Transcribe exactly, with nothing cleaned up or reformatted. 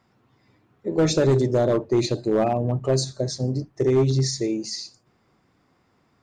Eu gostaria de dar ao texto atual uma classificação de três de seis.